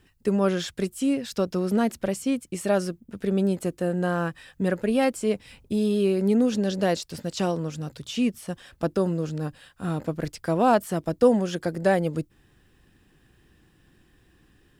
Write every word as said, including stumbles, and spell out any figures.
Ты можешь прийти, что-то узнать, спросить и сразу применить это на мероприятии. И не нужно ждать, что сначала нужно отучиться, потом нужно а, попрактиковаться, а потом уже когда-нибудь.